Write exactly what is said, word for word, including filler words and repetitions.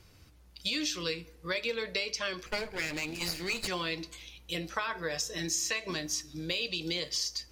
Usually, regular daytime programming is rejoined in progress and segments may be missed.